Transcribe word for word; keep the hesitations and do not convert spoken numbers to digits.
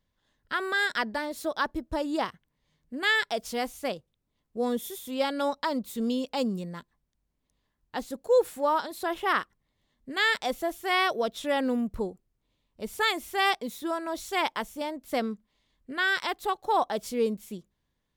ama adan so apepa yi a, na ɛkyerɛ sɛ wɔn nsusuiɛ no antumi anyina. Asukuufoɔ nsɔhwɛ a na ɛsɛ sɛ wɔkyerɛ no mpo, ɛsiane sɛ nsuo no hyɛɛ aseɛ ntɛm na ɛtɔ kɔɔ akyire nti,